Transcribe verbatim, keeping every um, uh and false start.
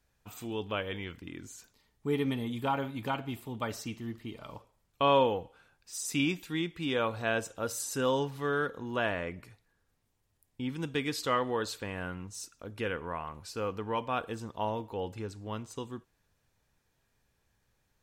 fooled by any of these. Wait a minute, you gotta you gotta be fooled by C three P O. Oh, C three P O has a silver leg. Even the biggest Star Wars fans get it wrong. So the robot isn't all gold. He has one silver.